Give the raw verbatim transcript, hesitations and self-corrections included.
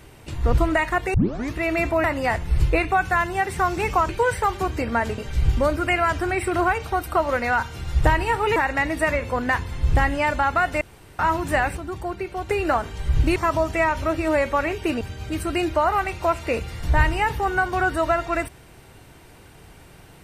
প্রথম দেখাতেই প্রেমে পড়ে তানিয়ার, এরপর তানিয়ার সঙ্গে কর্পোর সম্পত্তির মালিক। বন্ধুদের মাধ্যমে শুরু হয় খোঁজ খবর নেওয়া। তানিয়া হলে তার ম্যানেজারের কন্যা। তানিয়ার বাবা আহুজা শুধু কোটিপতিই নন, বিবাহ বলতে আগ্রহী হয়ে পড়েন তিনি। কিছুদিন পর অনেক কষ্টে তানিয়ার ফোন নম্বরও জোগাড় করে